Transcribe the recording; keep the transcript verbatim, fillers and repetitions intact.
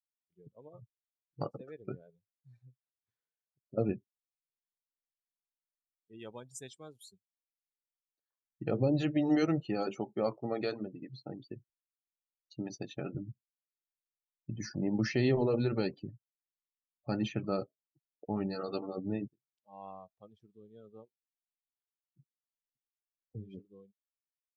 biliyorum ama severim Mantıklı. yani. Tabii. E, yabancı seçmez misin? Yabancı bilmiyorum ki ya. Çok bir aklıma gelmedi gibi sanki. Kimi seçerdim? Bir düşüneyim. Bu şey olabilir belki. Punisher'da oynayan adamın adı neydi? Aa, Punisher'da oynayan adam. Punisher'da oynayan.